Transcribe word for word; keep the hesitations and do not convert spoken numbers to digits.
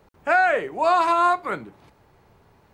Hey, what happened?